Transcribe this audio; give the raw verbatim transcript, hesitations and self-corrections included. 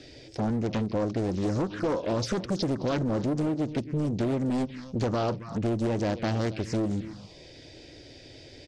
phone return call के जरिए हो, तो औसत कुछ रिकॉर्ड मौजूद है कि कितनी देर में जवाब दे दिया जाता है किसी